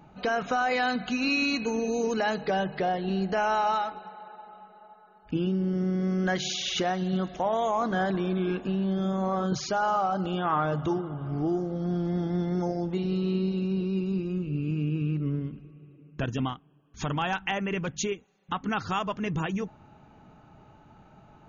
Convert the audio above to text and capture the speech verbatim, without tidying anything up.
فَيَكِيدُوا لَكَ كَيْدًا إِنَّ الشَّيْطَانَ لِلْإِنسَانِ عَدُوٌّ مُبِينٌ। तर्जमा, फरमाया, ऐ मेरे बच्चे, अपना ख्वाब अपने भाइयों